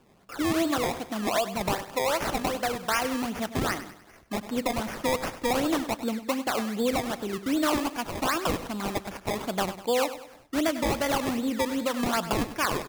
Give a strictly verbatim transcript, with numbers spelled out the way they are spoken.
Lumalakat ng loob na barko sa may baybayin ng Japan. Nakita ng search toy ng tatlumpung taong gulang na Pilipino na kasama sa mga nakasakay sa barko na nagdadala ng libo-libong mga bangka